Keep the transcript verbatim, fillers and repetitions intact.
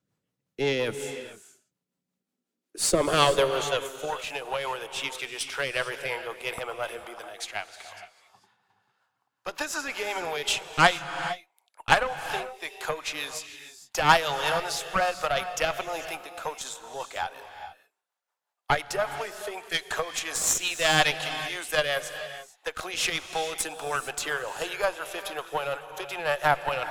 if somehow there was a fortunate way where the Chiefs could just trade everything and go get him and let him be the next Travis Kelce. But this is a game in which I, I, I don't think that coaches dial in on the spread, but I definitely think that coaches look at it. I definitely think that coaches see that and can use that as the cliche bulletin board material. Hey, you guys are fifteen, or point on, fifteen and a half point on